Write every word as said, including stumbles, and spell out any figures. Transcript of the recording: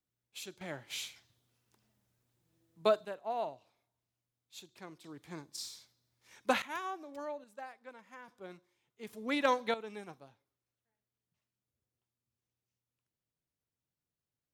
should perish, but that all should come to repentance. But how in the world is that going to happen if we don't go to Nineveh?